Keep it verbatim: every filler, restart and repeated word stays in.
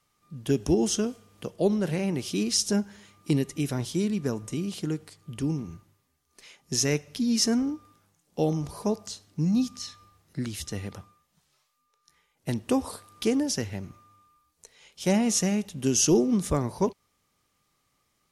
de boze, de onreine geesten in het evangelie wel degelijk doen. Zij kiezen om God niet lief te hebben. En toch kennen ze hem. Gij zijt de Zoon van God.